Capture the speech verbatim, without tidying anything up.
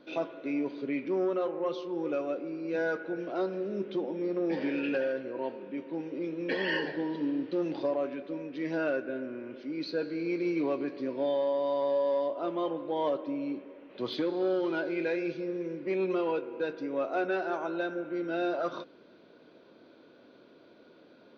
الحق يخرجون الرسول وإياكم أن تؤمنوا بالله ربكم إن كنتم خرجتم جهادا في سبيلي وابتغاء مرضاتي تسرون إليهم بالمودة وأنا أعلم بما أخفيتم